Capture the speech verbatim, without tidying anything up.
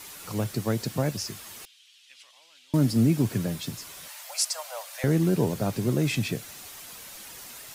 collective right to privacy. And for all our norms and legal conventions, we still know very little about the relationship